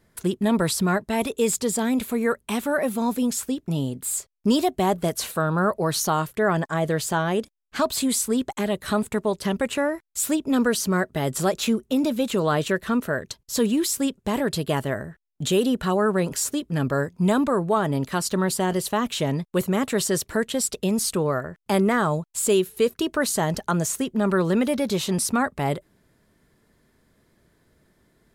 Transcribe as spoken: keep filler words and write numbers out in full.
Sleep Number Smart Bed is designed for your ever-evolving sleep needs. Need a bed that's firmer or softer on either side? Helps you sleep at a comfortable temperature? Sleep Number Smart Beds let you individualize your comfort, so you sleep better together. J D Power ranks Sleep Number number one in customer satisfaction with mattresses purchased in-store. And now, save fifty percent on the Sleep Number Limited Edition Smart Bed